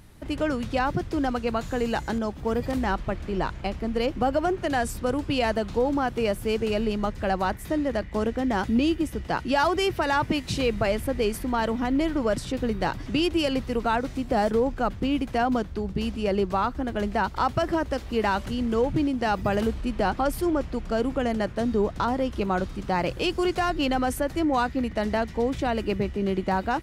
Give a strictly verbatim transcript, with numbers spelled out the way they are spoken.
ಗಳು ಯಾವತ್ತೂ ನಮಗೆ ಮಕ್ಕಳಿಲ್ಲ ಅನ್ನೋ ಕೊರಗನ್ನ ಪಟ್ಟಿಲ್ಲ. ಯಾಕಂದ್ರೆ ಭಗವಂತನ ಸ್ವರೂಪಿಯಾದ ಗೋಮಾತೆಯ ಸೇವೆಯಲ್ಲಿ ಮಕ್ಕಳ ವಾತ್ಸಲ್ಯದ ಕೊರಗನ್ನ ನೀಗಿಸುತ್ತಾ ಯಾವುದೇ ಫಲಾಪೇಕ್ಷೆ ಬಯಸದೆ ಸುಮಾರು ಹನ್ನೆರಡು ವರ್ಷಗಳಿಂದ ಬೀದಿಯಲ್ಲಿ ತಿರುಗಾಡುತ್ತಿದ್ದ ರೋಗ ಪೀಡಿತ ಮತ್ತು ಬೀದಿಯಲ್ಲಿ ವಾಹನಗಳಿಂದ ಅಪಘಾತಕ್ಕೀಡಾಗಿ ನೋವಿನಿಂದ ಬಳಲುತ್ತಿದ್ದ ಹಸು ಮತ್ತು ಕರುಗಳನ್ನ ತಂದು ಆರೈಕೆ ಮಾಡುತ್ತಿದ್ದಾರೆ. ಈ ಕುರಿತಾಗಿ ನಮ್ಮ ಸತ್ಯಂ ವಾಹಿನಿ ತಂಡ ಗೋಶಾಲೆಗೆ ಭೇಟಿ ನೀಡಿದಾಗ